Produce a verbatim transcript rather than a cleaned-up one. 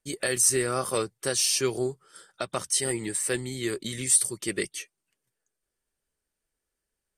Louis Elzéar Taschereau appartient à une famille illustre au Québec.